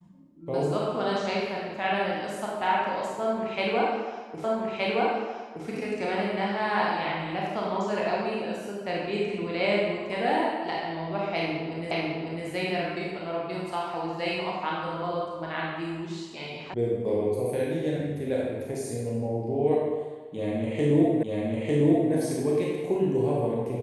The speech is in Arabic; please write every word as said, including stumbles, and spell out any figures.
بالضبط، وأنا شايفة إن فعلًا القصة بتاعته أصلًا حلوة حلوة، وفكرة كمان إنها يعني لافتة النظر أوي لقصة تربية الولاد وكده، لأ الموضوع حلو، وإن وإن إزاي نربي نربيهم صح، وإزاي نقف عند الغلط وما نعدّيهوش، يعني ح بالضبط، ففعليًا أنتِ لأ بتحسّي إنه الموضوع يعني حلو، يعني حلو، بنفس الوقت كلّه هضم أنتِ